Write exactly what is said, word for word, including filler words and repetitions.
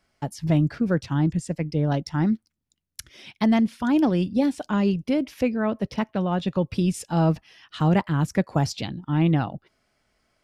That's Vancouver time, Pacific Daylight Time. And then finally, yes, I did figure out the technological piece of how to ask a question. I know.